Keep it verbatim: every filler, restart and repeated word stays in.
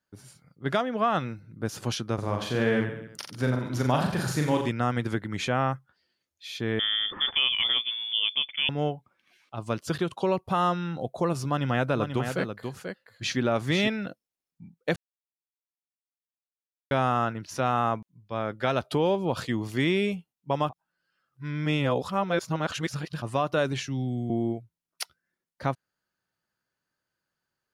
וגם עם רן, בסופו של דבר, שזה מערכת יחסים מאוד דינמית וגמישה, ש... אבל צריך להיות כל פעם, או כל הזמן עם היד על הדופק, בשביל להבין איפה נמצא בגל הטוב, או החיובי, מי האוכל, מה איך שמי שחק, עברת איזשהו קו